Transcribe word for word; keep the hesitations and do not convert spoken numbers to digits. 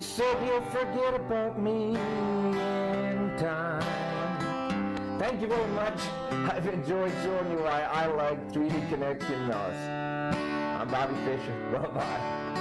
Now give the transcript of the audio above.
said he'll forget about me in time. Thank you very much. I've enjoyed showing you why I like three D Connection N O S. I'm Bobby Fischer. Bye-bye.